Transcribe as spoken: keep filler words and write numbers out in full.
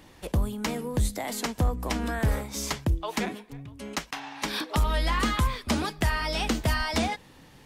Hoy me gustas un poco más. Okay. Hola, ¿cómo tal?